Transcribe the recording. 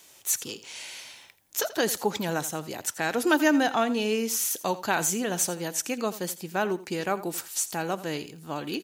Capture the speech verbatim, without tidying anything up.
Co to jest kuchnia lasowiacka? Rozmawiamy o niej z okazji Lasowiackiego Festiwalu Pierogów w Stalowej Woli,